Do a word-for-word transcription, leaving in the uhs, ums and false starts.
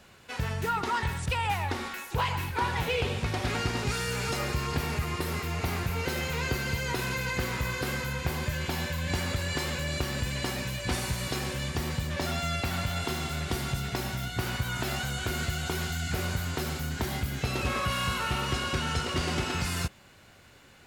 You're running scared, sweating from the heat.